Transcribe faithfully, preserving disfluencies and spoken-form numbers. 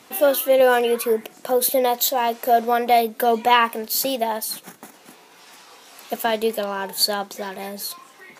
First video on YouTube, posting it so I could one day go back and see this. If I do get a lot of subs, that is.